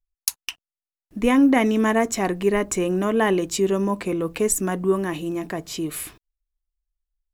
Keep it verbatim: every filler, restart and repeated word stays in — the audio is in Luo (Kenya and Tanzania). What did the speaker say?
Dhiang' dani marachar gi rateng' nolal e chiro mokelo kes maduong' ahinya ka chif.